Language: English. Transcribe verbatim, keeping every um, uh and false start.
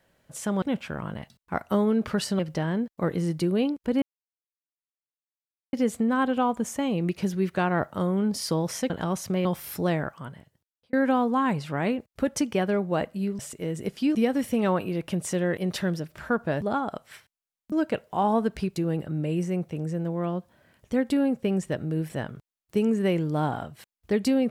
someone's signature on it. Our own personal have done or is doing, but it, it is not at all the same because we've got our own soul signature. Someone else may flare on it. Here it all lies, right? Put together what you is. If you, the other thing I want you to consider in terms of purpose, love. Look at all the people doing amazing things in the world. They're doing things that move them, things they love. They're doing